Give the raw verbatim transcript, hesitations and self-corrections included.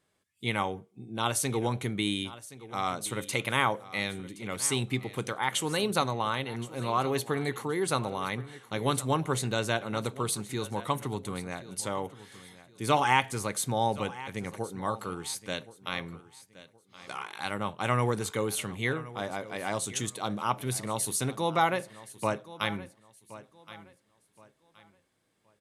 you know, not a single one can be uh, sort of taken out, and, you know, seeing people put their actual names on the line and in a lot of ways putting their careers on the line. Like once one person does that, another person feels more comfortable doing that. And so these all act as like small, but I think important markers that I'm, I don't know. I don't know where this goes from here. I, I, I also choose, to, I'm optimistic and also cynical about it, but I'm,